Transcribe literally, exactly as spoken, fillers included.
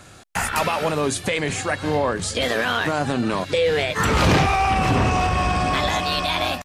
How about one of those famous Shrek roars? Do the roar. Rather not. Do it.